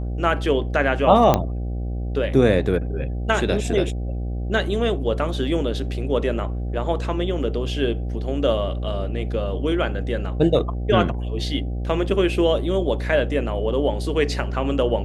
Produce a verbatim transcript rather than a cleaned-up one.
那就大家就要哦，对对对对，是的，是的，是的。那因为我当时用的是苹果电脑，然后他们用的都是普通的呃那个微软的电脑，真的又要打游戏，嗯、他们就会说，因为我开了电脑，我的网速会抢他们的网。